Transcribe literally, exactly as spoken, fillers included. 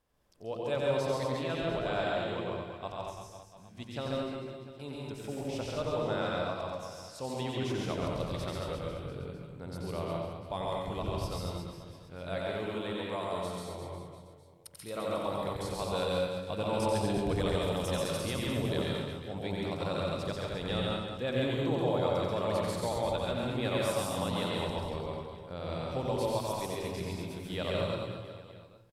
Och det jag ska fundera på är ju att vi kan inte fortsätta då med att, som vi gjorde tjugohundraåtta till exempel, den stora bankkollapsen ägde rum med Lehman Brothers och flera andra banker också hade, hade rasat ihop på hela det finansiella systemet förmodligen om vi inte hade räddat skattepengar. Det vi gjorde då var ju att vi bara liksom skapade ännu mer av samma genom att uh, hålla oss fast vid det som inte fungerade.